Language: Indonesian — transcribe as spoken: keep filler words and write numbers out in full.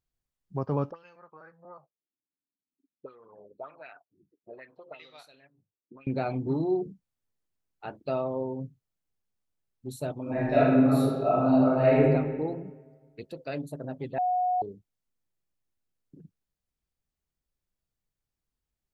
Botol-botol yang bro keluarin bro. Tuh, tahu nggak? Kalian tuh Ini kalau Pak, misalnya mengganggu atau bisa mengancam masuk eh, orang lain di kampung, itu kalian bisa kena pidana.